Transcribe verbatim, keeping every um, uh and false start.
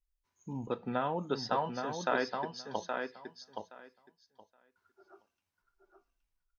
But now the sounds inside hit stop.